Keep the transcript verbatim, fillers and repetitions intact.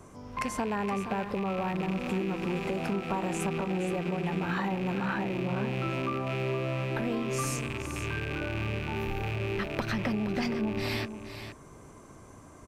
Kasalanan ba gumawa ng di mabuti kumpara sa pamilya mo na mahal na mahal mo? Grace, napakaganda ng